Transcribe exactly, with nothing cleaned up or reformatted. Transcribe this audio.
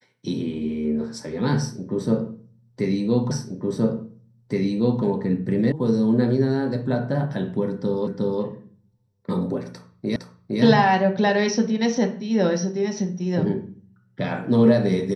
y no se sabía más. Incluso te digo, incluso te digo como que el primer fue de una mina de plata al puerto, puerto- a un puerto. ¿Ya? ¿Ya? Claro, claro, eso tiene sentido, eso tiene sentido. Ujú. Claro, no era de,